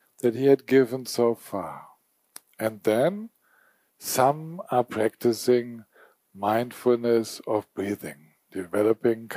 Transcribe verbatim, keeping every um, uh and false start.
that he had given so far. And then some are practicing mindfulness of breathing, developing